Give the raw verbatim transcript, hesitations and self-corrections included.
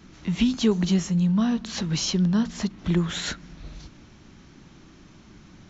видео где занимаются восемнадцать плюс